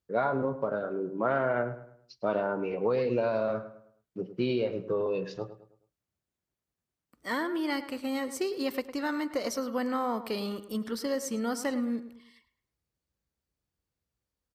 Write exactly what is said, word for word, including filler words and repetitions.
regalos para mi mamá, para mi abuela, mis tías y todo eso. Ah, mira, qué genial. Sí, y efectivamente eso es bueno que in- inclusive si no es el